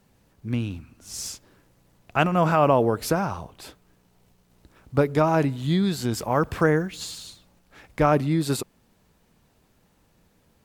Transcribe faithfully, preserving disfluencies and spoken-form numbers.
means. I don't know how it all works out, but God uses our prayers. God uses